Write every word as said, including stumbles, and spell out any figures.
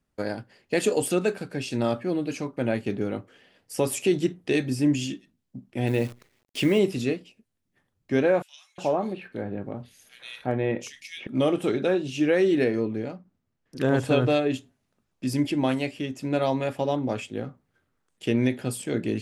ya. Gerçi o sırada Kakashi ne yapıyor onu da çok merak ediyorum. Sasuke gitti. Bizim J- yani kime yetecek? Görev falan mı çıkıyor acaba? Hani Naruto'yu da Jiraiya ile yolluyor. O Evet, evet. sırada iş- bizimki manyak eğitimler almaya falan başlıyor. Kendini kasıyor,